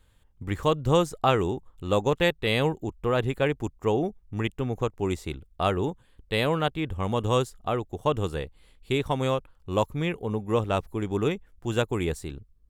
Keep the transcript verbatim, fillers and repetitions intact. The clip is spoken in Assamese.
বৃষধ্বজ আৰু লগতে তেওঁৰ উত্তৰাধিকাৰী পুত্ৰও মৃত্যুমুখত পৰিছিল, আৰু তেওঁৰ নাতি ধৰ্মধ্বজ আৰু কুশধ্বজে সেই সময়ত লক্ষ্মীৰ অনুগ্ৰহ লাভ কৰিবলৈ পূজা কৰি আছিল।